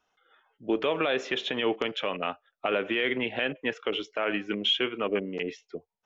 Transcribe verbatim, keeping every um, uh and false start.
"Budowla jest jeszcze nieukończona, ale wierni chętnie skorzystali z mszy w nowym miejscu."